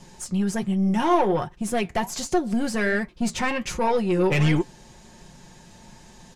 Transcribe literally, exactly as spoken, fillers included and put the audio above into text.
And he was like, no. He's like, that's just a loser. He's trying to troll you. And he...